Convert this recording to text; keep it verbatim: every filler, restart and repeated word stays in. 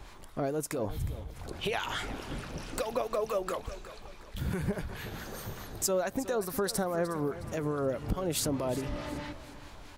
All right, let's go. Let's go. Yeah. Go, go, go, go, go. So I think that was the first time I ever ever punished somebody.